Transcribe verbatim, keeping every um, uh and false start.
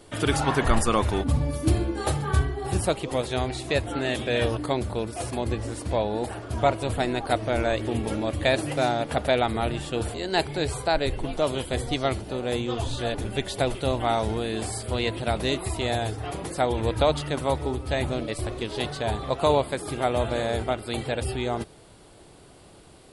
których spotykam co roku. Wysoki poziom, świetny był konkurs młodych zespołów, bardzo fajne kapele, Bum Bum Orkiestra, kapela Maliszów. Jednak to jest stary, kultowy festiwal, który już wykształtował swoje tradycje, całą otoczkę wokół tego. Jest takie życie około festiwalowe, bardzo interesujące.